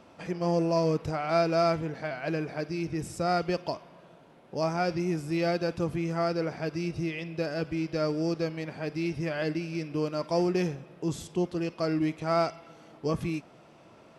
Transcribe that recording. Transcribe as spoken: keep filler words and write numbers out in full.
رحمه الله تعالى في على الحديث السابق، وهذه الزيادة في هذا الحديث عند أبي داود من حديث علي دون قوله استطلق الوكاء. وفي